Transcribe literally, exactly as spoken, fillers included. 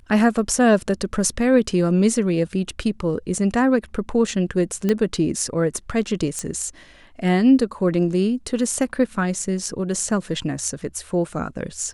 I have observed that the prosperity or misery of each people is in direct proportion to its liberties or its prejudices, and, accordingly, to the sacrifices or the selfishness of its forefathers.